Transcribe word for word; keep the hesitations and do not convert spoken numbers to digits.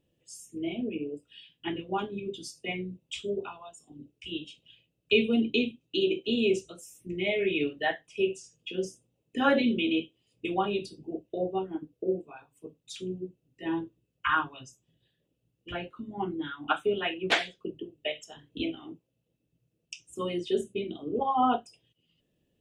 scenarios, and they want you to spend two hours on each. Even if it is a scenario that takes just thirty minutes, they want you to go over and over for two damn hours. Like, come on now. I feel like you guys could do better, you know. So it's just been a lot.